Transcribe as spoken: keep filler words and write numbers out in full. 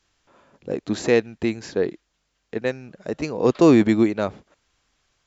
like to send things right and then I think auto will be good enough